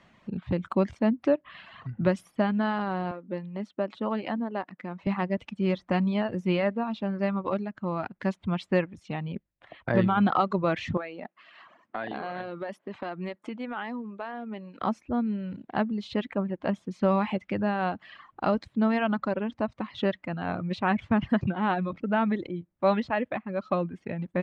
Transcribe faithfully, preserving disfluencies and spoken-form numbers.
في الcall center، اهم. بس أنا بالنسبة لشغلي أنا لأ، كان في حاجات كتير تانية زيادة عشان زي ما باقول لك هو customer service يعني أيوه. بمعنى أكبر شوية. أيوه، أيوه. آآ بس فبنبتدي معاهم بقى من أصلًا قبل الشركة ما تتأسس، هو واحد كده out of nowhere أنا قررت أفتح شركة، أنا مش عارفة أنا المفروض أعمل إيه، هو مش عارف أي حاجة خالص يعني ف